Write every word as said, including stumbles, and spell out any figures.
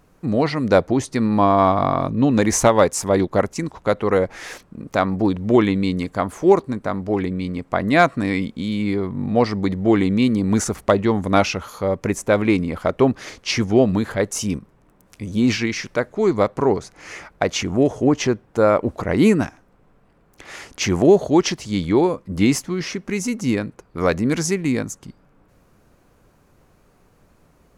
можем, допустим, ну, нарисовать свою картинку, которая там будет более-менее комфортной, там более-менее понятной, и, может быть, более-менее мы совпадем в наших представлениях о том, чего мы хотим. Есть же еще такой вопрос, а чего хочет Украина? Чего хочет ее действующий президент Владимир Зеленский?